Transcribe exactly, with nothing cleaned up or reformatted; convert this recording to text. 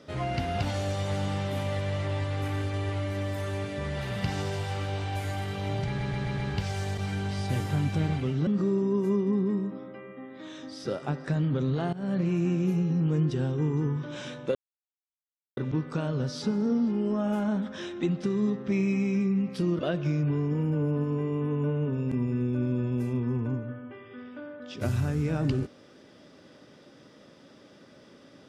Setan terbelenggu, seakan berlari menjauh. Terbukalah semua pintu-pintu bagimu. Cahaya